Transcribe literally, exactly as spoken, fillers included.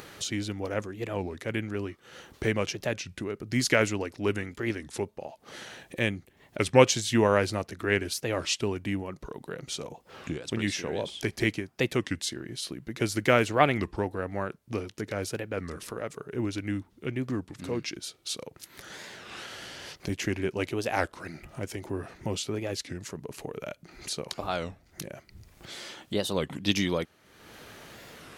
season, whatever, you know, like I didn't really pay much attention to it, but these guys are like living, breathing football. And as much as U R I is not the greatest, they are still a D one program. So yeah, when you show serious. up, they take it, they took it seriously because the guys running the program weren't the, the guys that had been there forever. It was a new, a new group of coaches. Mm. So they treated it like it was Akron, I think, where most of the guys came from before that. So Ohio. Yeah. Yeah. So like, did you like,